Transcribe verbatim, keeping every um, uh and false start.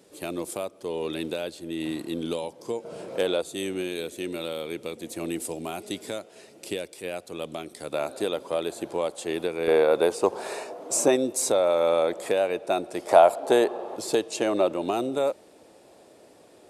che hanno fatto le indagini in loco e assieme, assieme alla ripartizione informatica che ha creato la banca dati alla quale si può accedere adesso senza creare tante carte. Se c'è una domanda